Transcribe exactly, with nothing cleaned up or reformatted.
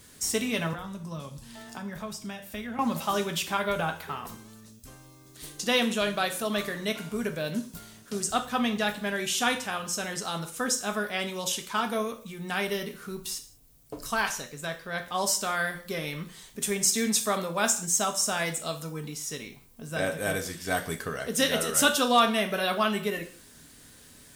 city and around the globe. I'm your host, Matt Fagerholm of Hollywood Chicago dot com. Today I'm joined by filmmaker Nick Budabin, whose upcoming documentary Chi-Town centers on the first ever annual Chicago United Hoops Classic, is that correct? All-star game between students from the west and south sides of the Windy City. Is that That, that is exactly correct. It's, it, it's, it's right. Such a long name, but I wanted to get it